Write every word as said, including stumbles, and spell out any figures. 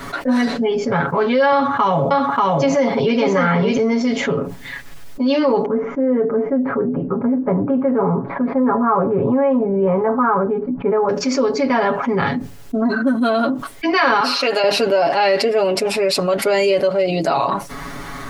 那还可以是吧？我觉得好好就是有点难，因为真的是处，因为我不是不是土地，我不是本地这种出身的话，我觉得因为语言的话，我就觉得我这是我最大的困难。真的是的，是的，哎，这种就是什么专业都会遇到。